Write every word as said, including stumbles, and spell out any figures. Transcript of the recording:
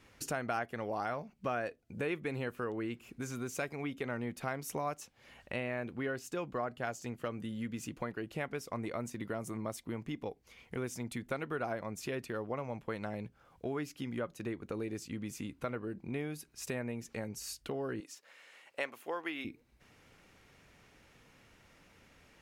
First time back in a while, but they've been here for a week. This is the second week in our new time slot, and we are still broadcasting from the U B C Point Grey campus on the unceded grounds of the Musqueam people. You're listening to Thunderbird Eye on C I T R one oh one point nine, always keeping you up to date with the latest U B C Thunderbird news, standings, and stories. And before we